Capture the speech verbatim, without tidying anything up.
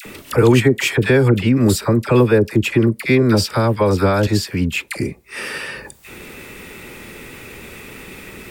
Roužek šedého dýmu santalové tyčinky nasával záři svíčky.